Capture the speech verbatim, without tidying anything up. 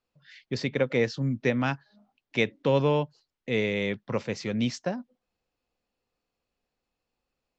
Yo sí creo que es un tema que todo eh, profesionista